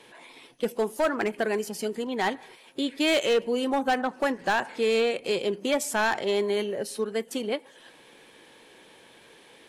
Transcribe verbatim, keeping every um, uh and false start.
que conforman esta organización criminal y que eh, pudimos darnos cuenta que eh, empieza en el sur de Chile,